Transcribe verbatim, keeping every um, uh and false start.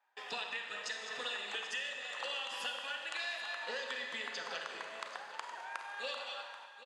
ਤੁਹਾਡੇ ਬੱਚਿਆਂ ਨੂੰ ਪੜ੍ਹਾਈ ਮਿਲ ਜੇ, ਉਹ ਅਫਸਰ ਬਣ ਗਏ, ਉਹ ਗਰੀਬੀ ਚੱਕਣਗੇ।